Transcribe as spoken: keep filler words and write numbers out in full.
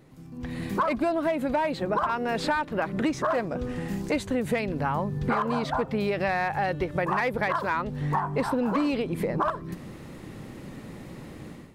Ik wil nog even wijzen, we gaan uh, zaterdag drie september is er in Veenendaal, Pionierskwartier uh, uh, dicht bij de Nijverheidslaan, is er een dieren-event.